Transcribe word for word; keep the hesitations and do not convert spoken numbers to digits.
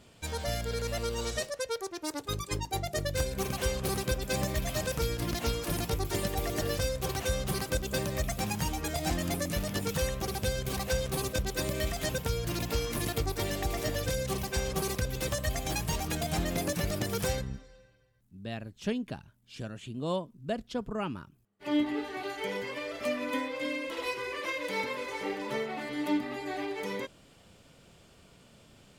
Bertsoinka, Xoroxingo bertso programa.